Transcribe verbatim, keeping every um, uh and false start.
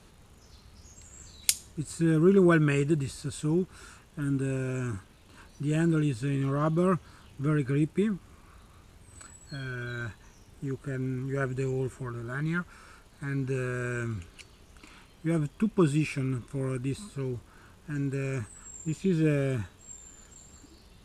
It's uh, really well made, this uh, saw, and uh, the handle is in rubber, very grippy. Uh, you can you have the hole for the lanyard, and uh, you have two positions for this saw, and uh, this is a